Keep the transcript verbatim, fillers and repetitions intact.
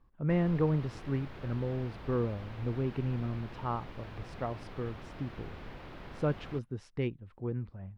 A man going to sleep in a mole's burrow and awakening on the top of the Strasbourg steeple. Such was the state of Gwynplaine.